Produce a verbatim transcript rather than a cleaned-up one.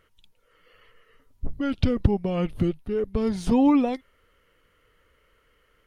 Mit Tempomat wird mir immer so lang.